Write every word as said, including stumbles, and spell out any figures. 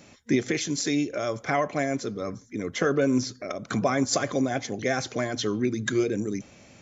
the efficiency of power plants, of, of you know turbines, uh, combined cycle natural gas plants are really good and really